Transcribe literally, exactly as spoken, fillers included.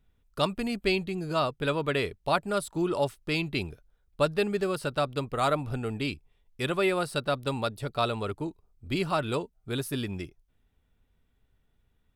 Company పెయింటింగ్గా పిలవబడే Patna school of painting పద్దెనిమిదవ శతాబ్దం ప్రారంభం నుండి ఇరవైవ శతాబ్దం మధ్య కాలం వరకు బీహార్లో విలసిల్లింది.